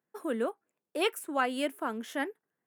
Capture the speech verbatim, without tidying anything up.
হল x Y এর function